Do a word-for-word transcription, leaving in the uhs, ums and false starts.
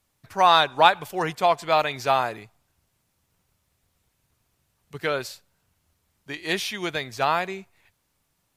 pride right before he talks about anxiety. Because the issue with anxiety